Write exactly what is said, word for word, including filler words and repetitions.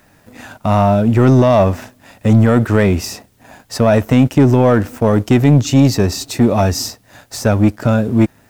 uh, your love and your grace. So I thank you, Lord, for giving Jesus to us so that we can, we